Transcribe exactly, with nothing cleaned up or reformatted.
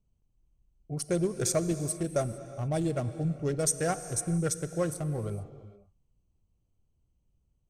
Uste dut esaldi guztietan amaieran puntua idaztea ezinbestekoa izango dela.